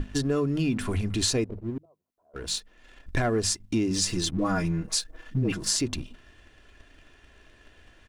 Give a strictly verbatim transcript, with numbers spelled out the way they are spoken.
There's no need for him to say that we love Paris. Paris is his wine's little city.